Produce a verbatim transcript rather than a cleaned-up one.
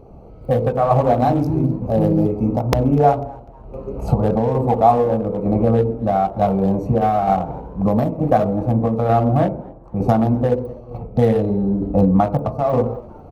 Este trabajo de análisis eh, de distintas medidas, sobre todo enfocado en lo que tiene que ver la, la violencia doméstica, la violencia en contra de la mujer. Precisamente el, el martes pasado